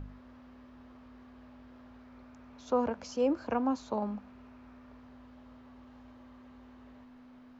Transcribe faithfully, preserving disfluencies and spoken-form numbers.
сорок семь хромосом